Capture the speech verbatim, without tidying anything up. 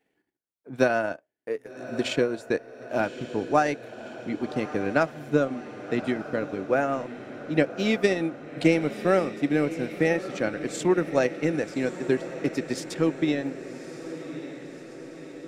the uh, the shows that uh, people like. We, we can't get enough of them. They do incredibly well. You know, even Game of Thrones, even though it's in the fantasy genre, it's sort of like in this. You know, there's it's a dystopian